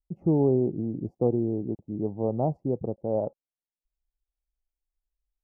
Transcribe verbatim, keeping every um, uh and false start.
чули, і історії, які в нас є про те,